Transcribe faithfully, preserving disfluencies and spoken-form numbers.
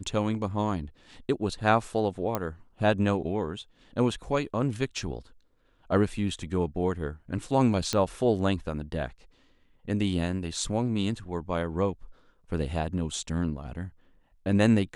towing behind. It was half full of water, had no oars, and was quite unvictualled. I refused to go aboard her, and flung myself full length on the deck. In the end, they swung me into her by a rope, for they had no stern ladder, and then they